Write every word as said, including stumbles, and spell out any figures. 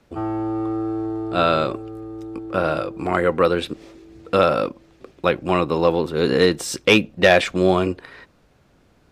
uh, uh, Mario Brothers, uh, like one of the levels. It's eight dash one.